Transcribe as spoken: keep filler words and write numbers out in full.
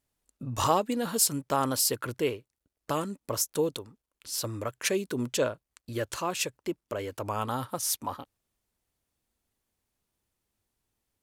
भाविनः सन्तानस्य कृते तान् प्रस्तोतुं, संरक्षयितुं च यथाशक्ति प्रयतमानाः स्मः।